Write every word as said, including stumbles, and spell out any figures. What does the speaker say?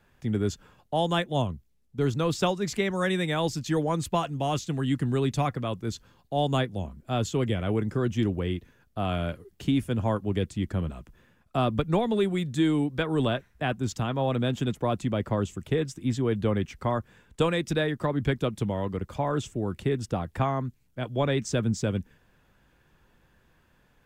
to this all night long. There's no Celtics game or anything else. It's your one spot in Boston where you can really talk about this all night long. Uh, so, again, I would encourage you to wait. Uh, Keefe and Hart will get to you coming up. Uh, but normally we do Bet Roulette at this time. I want to mention it's brought to you by Cars for Kids, the easy way to donate your car. Donate today. Your car will be picked up tomorrow. Go to cars for kids dot com at one eight seven seven